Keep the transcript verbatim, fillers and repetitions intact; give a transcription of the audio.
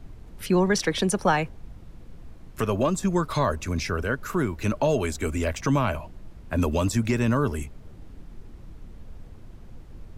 Fuel restrictions apply. For the ones who work hard to ensure their crew can always go the extra mile, and the ones who get in early